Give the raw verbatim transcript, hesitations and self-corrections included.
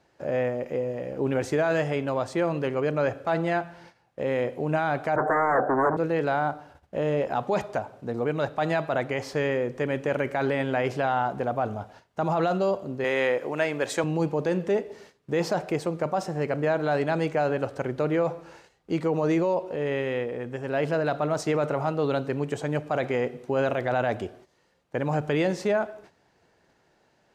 eh, eh, Universidades e Innovación del Gobierno de España eh, una carta pidiéndole la eh, apuesta del Gobierno de España para que ese T M T recale en la isla de La Palma. Estamos hablando de una inversión muy potente, de esas que son capaces de cambiar la dinámica de los territorios y, como digo, eh, desde la isla de La Palma se lleva trabajando durante muchos años para que pueda recalar aquí. Tenemos experiencia.